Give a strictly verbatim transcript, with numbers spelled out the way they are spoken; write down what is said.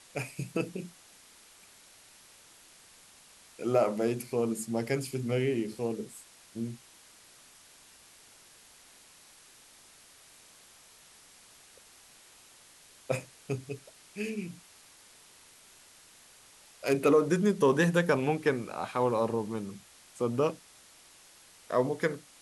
لا بعيد خالص، ما كانش في دماغي خالص. مم. انت لو اديتني التوضيح ده كان ممكن احاول اقرب منه. تصدق؟ او ممكن.